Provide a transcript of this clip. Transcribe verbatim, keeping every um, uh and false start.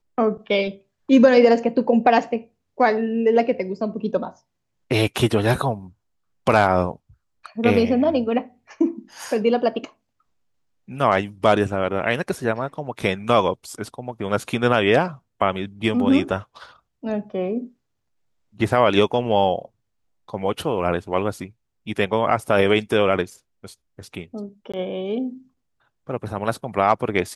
Ok. Y bueno, y de las que tú compraste, ¿cuál es la que te gusta un poquito más? Eh, que yo haya comprado. No me dices no, eh, ninguna. Perdí la plática. no, hay varias, la verdad. Hay una que se llama como que Nuggets. Es como que una skin de Navidad. Para mí es bien Ujú. bonita. Ok. Y esa valió como, como ocho dólares o algo así. Y tengo hasta de veinte dólares es- skins. Ok. Pero pues amo las compraba porque